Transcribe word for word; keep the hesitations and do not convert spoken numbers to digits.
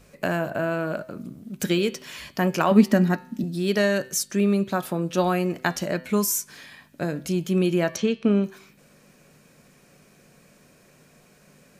Äh, äh, dreht, dann glaube ich, dann hat jede Streaming-Plattform, Join, R T L Plus, äh, die, die Mediatheken,